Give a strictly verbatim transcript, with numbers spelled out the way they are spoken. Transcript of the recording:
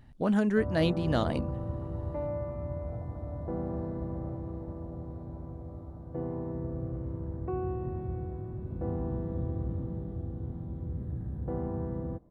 one hundred ninety-nine.